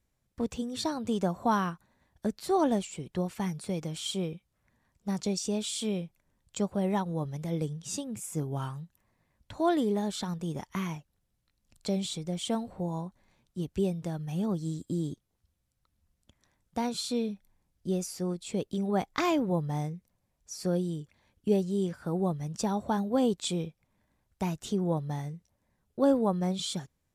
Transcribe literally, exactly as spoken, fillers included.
不听上帝的话，而做了许多犯罪的事，那这些事就会让我们的灵性死亡，脱离了上帝的爱，真实的生活也变得没有意义。但是耶稣却因为爱我们，所以愿意和我们交换位置，代替我们，为我们舍